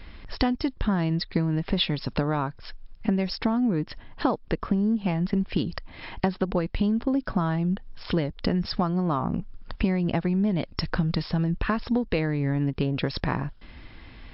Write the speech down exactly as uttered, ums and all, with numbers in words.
Stunted pines grew in the fissures of the rocks, and their strong roots helped the clinging hands and feet as the boy painfully climbed, slipped, and swung along, fearing every minute to come to some impassable barrier in the dangerous path.